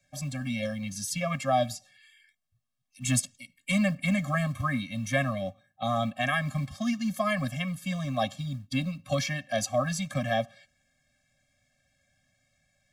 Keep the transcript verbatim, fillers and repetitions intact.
some dirty air. He needs to see how it drives just in a, in a Grand Prix in general. Um, and I'm completely fine with him feeling like he didn't push it as hard as he could have.